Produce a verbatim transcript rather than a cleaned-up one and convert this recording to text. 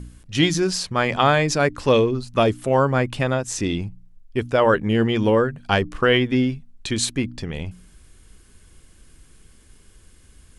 Jesus, my eyes I close, thy form I cannot see. If thou art near me, Lord, I pray thee to speak to me.